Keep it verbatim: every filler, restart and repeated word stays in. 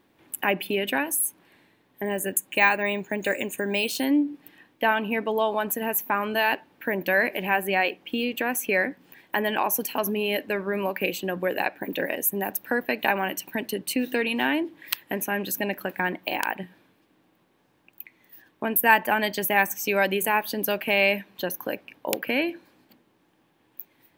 I P address. And as it's gathering printer information, down here below, once it has found that printer, it has the I P address here, and then it also tells me the room location of where that printer is. And that's perfect. I want it to print to two thirty-nine, and so I'm just going to click on Add. Once that's done, it just asks you, are these options okay? Just click OK.